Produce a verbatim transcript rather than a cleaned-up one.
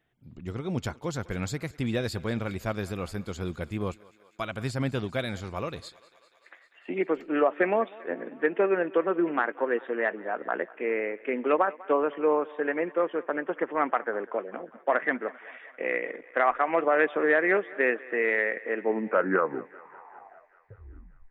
Yo creo que muchas cosas, pero no sé qué actividades se pueden realizar desde los centros educativos para precisamente educar en esos valores. Sí, pues lo hacemos dentro de un entorno de un marco de solidaridad, ¿vale? Que, que engloba todos los elementos o estamentos que forman parte del cole, ¿no? Por ejemplo, eh, trabajamos valores solidarios desde el voluntariado,